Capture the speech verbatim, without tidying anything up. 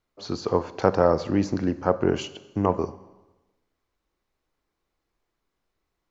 Synopsis of Tata's recently published novel.